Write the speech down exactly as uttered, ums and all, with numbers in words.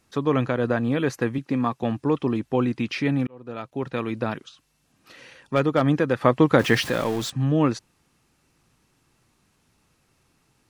episodul în care Daniel este victima complotului politicienilor de la curtea lui Darius. Vă aduc aminte de faptul că aceștia au mulți